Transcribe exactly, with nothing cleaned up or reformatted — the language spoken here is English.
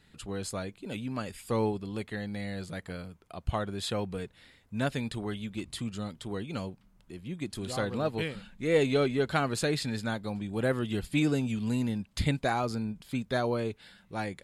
where it's like, you know, you might throw the liquor in there as like a, a part of the show, but nothing to where you get too drunk to where, you know, if you get to a Y'all certain really level, been. yeah, your your conversation is not going to be whatever you're feeling. You leaning ten thousand feet that way. Like,